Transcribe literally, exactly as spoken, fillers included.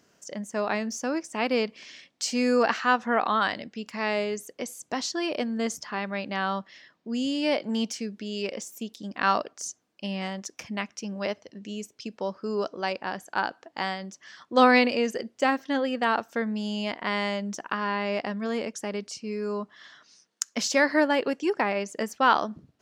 And so I am so excited to have her on because especially in this time right now, we need to be seeking out and connecting with these people who light us up. And Lauren is definitely that for me. And I am really excited to share her light with you guys as well.